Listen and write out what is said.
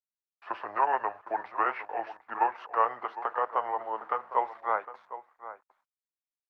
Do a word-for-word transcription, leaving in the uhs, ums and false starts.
S'assenyalen amb punts beix els pilots que han destacat en la modalitat dels raids.